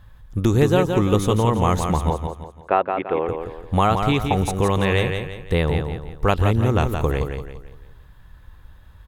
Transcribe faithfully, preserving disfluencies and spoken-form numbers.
দুহেজাৰ ষোল্ল চনৰ মাৰ্চ মাহত কাব গীতৰ মাৰাঠী সংস্কৰণেৰে তেওঁ প্ৰাধান্য লাভ কৰে।